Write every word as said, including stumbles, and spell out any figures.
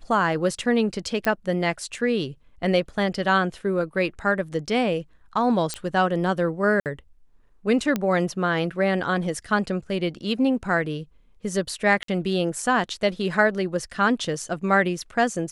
ply was turning to take up the next tree, and they planted on through a great part of the day, almost without another word. Winterbourne's mind ran on his contemplated evening party, his abstraction being such that he hardly was conscious of Marty's presence